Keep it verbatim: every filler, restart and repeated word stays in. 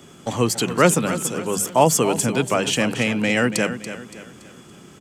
hosted residence. It was also attended by Champaign Mayor Deb